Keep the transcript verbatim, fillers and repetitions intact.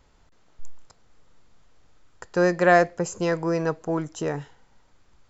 кто играет по снегу и на пульте